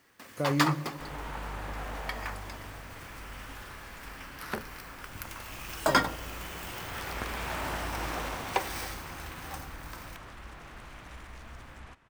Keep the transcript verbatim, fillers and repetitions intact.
Caiu.